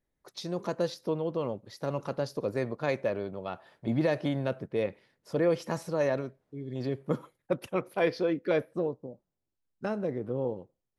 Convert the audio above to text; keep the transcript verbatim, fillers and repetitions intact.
口の形と喉の下の形とか全部書いてあるのが見開きになってて、それをひたすらやるっていうにじゅっぷんだったの、最初いっかい、そうそう。なんだけど、